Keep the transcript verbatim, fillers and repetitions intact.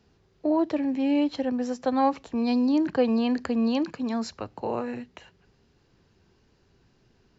утром вечером без остановки меня нинка нинка нинка не успокоит